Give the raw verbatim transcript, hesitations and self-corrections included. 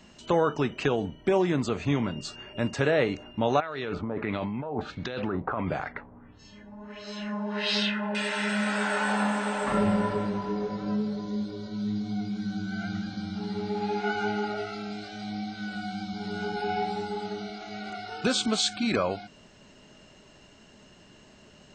historically killed billions of humans, and today, malaria is making a most deadly comeback. This mosquito